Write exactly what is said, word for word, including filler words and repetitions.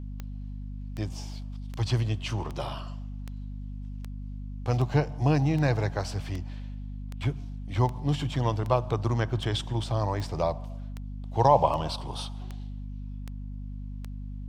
It's, pe ce vine ciurda. Pentru că, mă, nici n-ai vrea ca să fii. Eu, eu nu știu cine l-a întrebat pe drume că ți-a exclus anul ăsta, dar cu roba am exclus.